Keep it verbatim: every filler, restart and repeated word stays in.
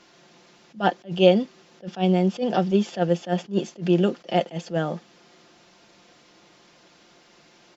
But again, the financing of these services needs to be looked at as well.